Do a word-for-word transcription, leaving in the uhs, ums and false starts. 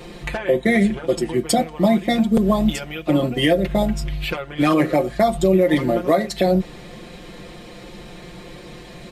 Okay, but if you tap my hand with one, and on the other hand, now I have half dollar in my right hand,